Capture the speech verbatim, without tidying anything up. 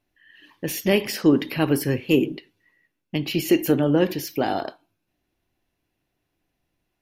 A snake's hood covers her head, and she sits on a lotus flower.